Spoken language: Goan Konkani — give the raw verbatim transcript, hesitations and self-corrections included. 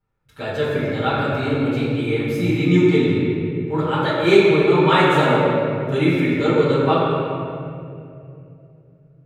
उदकाच्या फिल्टराखातीर म्हजी ए.एम.सी. रिन्यू केल्ली, पूण आतां एक म्हयनो मायज जालो, तरी फिल्टर बदलपाक